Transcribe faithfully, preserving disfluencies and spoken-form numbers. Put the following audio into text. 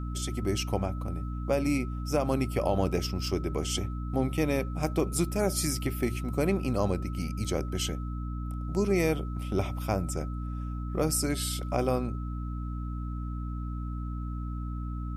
باشه که بهش کمک کنه، ولی زمانی که آمادهشون شده باشه. ممکنه حتی زودتر از چیزی که فکر میکنیم این آمادگی ایجاد بشه. برویر لبخند زد. راستش الان